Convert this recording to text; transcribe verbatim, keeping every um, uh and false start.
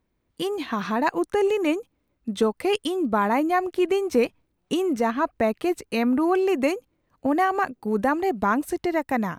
ᱤᱧ ᱦᱟᱦᱟᱲᱟᱜ ᱩᱛᱟᱹᱨ ᱞᱤᱱᱟᱹᱧ ᱡᱚᱠᱷᱮᱡ ᱤᱧ ᱵᱟᱰᱟᱭ ᱧᱟᱢ ᱠᱤᱫᱟᱹᱧ ᱡᱮ ᱤᱧ ᱡᱟᱦᱟᱸ ᱯᱮᱠᱮᱡᱽ ᱮᱢ ᱨᱩᱣᱟᱹᱲ ᱞᱤᱫᱟᱹᱧ ᱚᱱᱟ ᱟᱢᱟᱜ ᱜᱩᱫᱟᱹᱢ ᱨᱮ ᱵᱟᱝ ᱥᱮᱴᱮᱨ ᱟᱠᱟᱱᱟ ᱾